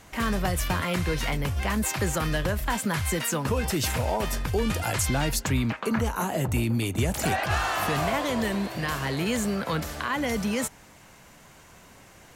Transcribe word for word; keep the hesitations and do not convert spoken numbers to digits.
Karnevalsverein durch eine ganz besondere Fastnachtssitzung. Kultig vor Ort und als Livestream in der A R D Mediathek. Für Närrinnen, Nahallesen und alle, die es